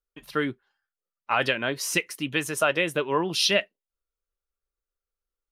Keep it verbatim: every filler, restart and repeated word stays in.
through, I don't know, sixty business ideas that were all shit.